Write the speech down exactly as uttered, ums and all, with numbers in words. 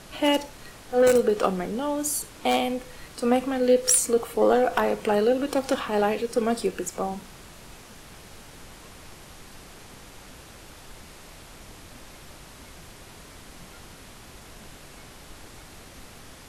head, a little bit on my nose, and to make my lips look fuller, I apply a little bit of the highlighter to my Cupid's bow.